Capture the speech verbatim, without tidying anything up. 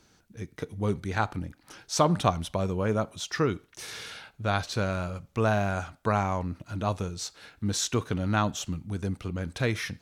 It won't be happening. Sometimes, by the way, that was true, that uh, Blair, Brown and others mistook an announcement with implementation.